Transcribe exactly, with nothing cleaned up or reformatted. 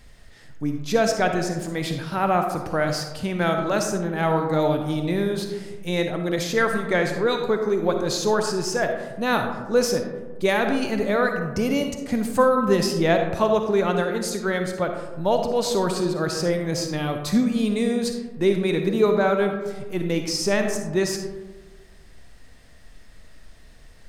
We just got this information hot off the press, came out less than an hour ago on E! News, and I'm going to share for you guys real quickly what the sources said. Now, listen, Gabby and Eric didn't confirm this yet publicly on their Instagrams, but multiple sources are saying this now to E! News. They've made a video about it. It makes sense. This